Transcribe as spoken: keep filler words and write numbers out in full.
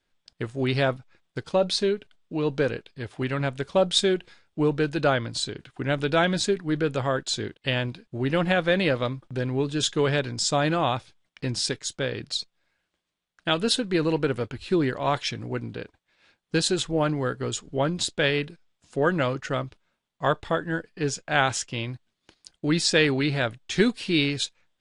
If we have the club suit, we'll bid it. If we don't have the club suit, we'll bid the diamond suit. If we don't have the diamond suit, we bid the heart suit. And we don't have any of them, then we'll just go ahead and sign off in six spades. Now this would be a little bit of a peculiar auction, wouldn't it? This is one where it goes one spade, four no trump. Our partner is asking. We say we have two keys,